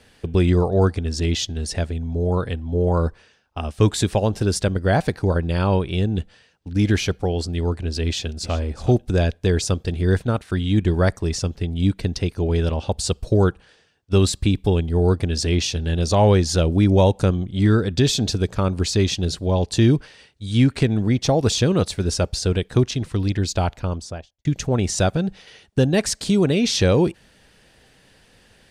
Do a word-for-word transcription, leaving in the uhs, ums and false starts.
Your organization is having more and more uh, folks who fall into this demographic who are now in leadership roles in the organization. So I hope that there's something here, if not for you directly, something you can take away that'll help support those people in your organization. And as always, uh, we welcome your addition to the conversation as well, too. You can reach all the show notes for this episode at coachingforleaders.com slash 227. The next Q and A show